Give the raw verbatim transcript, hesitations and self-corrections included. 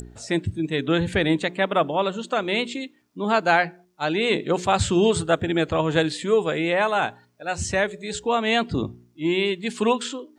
cento e trinta e dois, referente a quebra-bola, justamente no radar. Ali eu faço uso da perimetral Rogério Silva e ela, ela serve de escoamento e de fluxo